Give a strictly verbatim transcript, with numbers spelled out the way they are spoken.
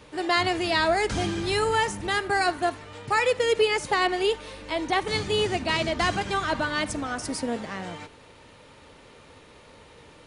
The man of the hour, the newest member of the Party Pilipinas family, and definitely the guy na dapat niyong abangan sa mga susunod na araw.